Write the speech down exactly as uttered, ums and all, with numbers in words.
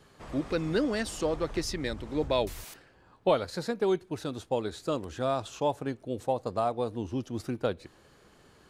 A culpa não é só do aquecimento global. Olha, sessenta e oito por cento dos paulistanos já sofrem com falta d'água nos últimos trinta dias.